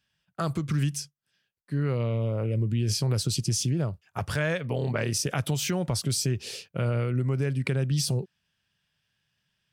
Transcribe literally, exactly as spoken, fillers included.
un peu plus vite que euh, la mobilisation de la société civile. Après, bon, bah, c'est attention parce que c'est euh, le modèle du cannabis. On,